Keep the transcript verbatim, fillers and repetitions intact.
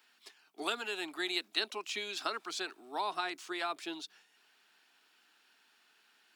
Limited ingredient dental chews, one hundred percent rawhide free options.